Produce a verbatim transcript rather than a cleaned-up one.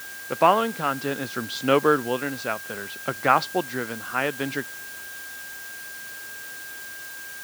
The following content is from Snowbird Wilderness Outfitters, a gospel-driven high-adventure